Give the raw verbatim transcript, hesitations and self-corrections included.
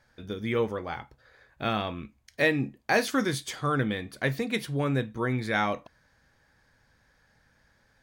the, the overlap. Um, and as for this tournament, I think it's one that brings out